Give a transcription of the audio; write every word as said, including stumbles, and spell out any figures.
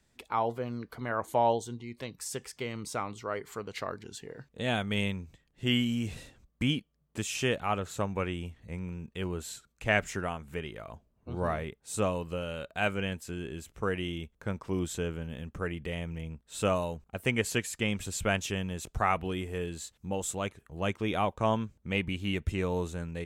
Alvin Kamara falls, and do you think six games sounds right for the Chargers here? Yeah, I mean, he beat the shit out of somebody, and it was captured on video. Mm-hmm. Right. So the evidence is pretty conclusive and, and pretty damning. So I think a six-game suspension is probably his most like, likely outcome. Maybe he appeals and they